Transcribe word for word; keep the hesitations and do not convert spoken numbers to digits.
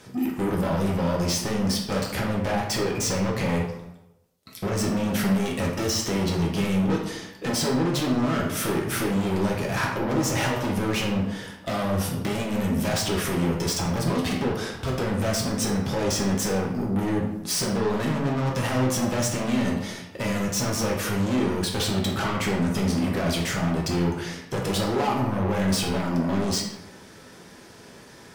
root of all evil, all these things, but coming back to it and saying, okay, what does it mean for me at this stage of the game? What, and so what did you learn for, for you? Like, how, what is a healthy version of being an investor for you at this time? Because most people put their investments in place and it's a weird symbol and they don't even know what the hell it's investing in. And it sounds like for you, especially with Ducontra and the things that you guys are trying to do, that there's a lot more awareness around the money's